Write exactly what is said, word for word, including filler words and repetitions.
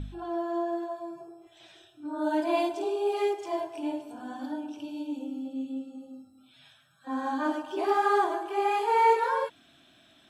Vore dieta che faghi, agya che